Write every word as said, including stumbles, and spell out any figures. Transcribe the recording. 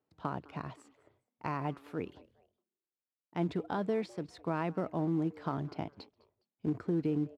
podcasts ad-free, and to other subscriber-only content, including